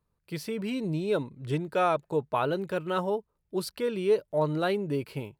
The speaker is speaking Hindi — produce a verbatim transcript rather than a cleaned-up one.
किसी भी नियम जिनका आपको पालन करना हो, उसके लिए ऑनलाइन देखें।